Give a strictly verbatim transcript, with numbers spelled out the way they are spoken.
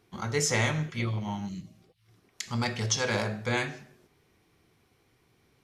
Ad esempio, a me piacerebbe